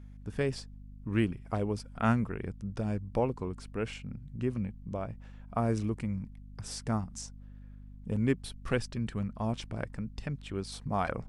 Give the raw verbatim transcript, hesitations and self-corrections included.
The face, really, I was angry at the diabolical expression given it by eyes looking askance, and lips pressed into an arch by a contemptuous smile.